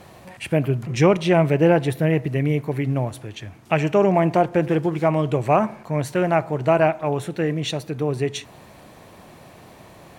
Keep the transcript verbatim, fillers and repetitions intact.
și pentru Georgia în vederea gestionării epidemiei covid nouăsprezece. Ajutorul umanitar pentru Republica Moldova constă în acordarea a o sută de mii șase sute douăzeci